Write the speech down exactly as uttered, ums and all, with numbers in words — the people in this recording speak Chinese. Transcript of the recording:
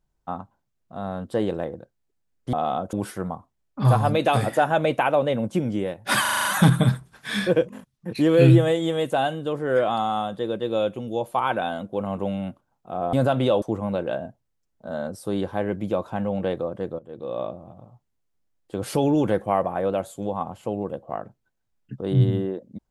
啊，嗯、这一类的，呃，巫师嘛，咱还没到，啊，对，咱还没达到那种境界，因为因是，为因为咱都是啊，这个这个中国发展过程中，呃，因为咱比较出生的人，呃，所以还是比较看重这个这个这个这个收入这块儿吧，有点俗哈，收入这块儿的，所嗯。以。